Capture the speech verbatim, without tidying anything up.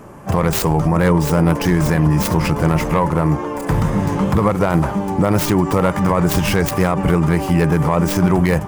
Toresovog Moreuza, na čijoj zemlji slušate naš program. Dobar dan, danas je utorak, dvadeset šesti april dve hiljade dvadeset druge.